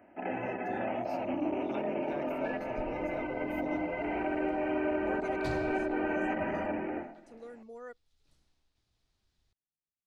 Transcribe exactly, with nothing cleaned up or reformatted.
We hope to make some high-impact films as well as have a little fun. We're going to cover stories of hope to learn more